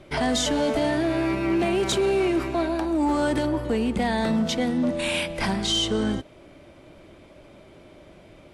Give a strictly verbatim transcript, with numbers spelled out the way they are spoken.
他说的每句话我都会当真，他说